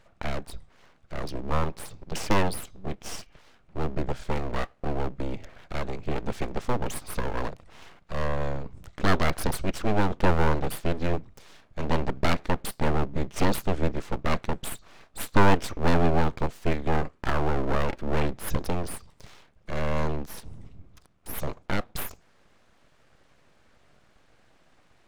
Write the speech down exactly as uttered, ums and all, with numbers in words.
add as we want. The source, which will be the thing that we will be adding here, the thing, the focus, so on. Uh, cloud access, which we won't cover on this video, and then the backups, there will be just a video for backups, storage where we will configure our RAID settings, and some apps,